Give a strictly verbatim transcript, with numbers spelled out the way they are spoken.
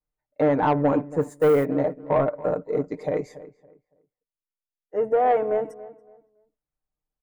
and I want to stay in that part of education. Is there a mentor?